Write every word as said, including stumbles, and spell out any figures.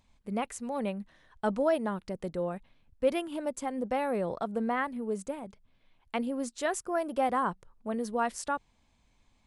The next morning, a boy knocked at the door, bidding him attend the burial of the man who was dead, and he was just going to get up when his wife stopped.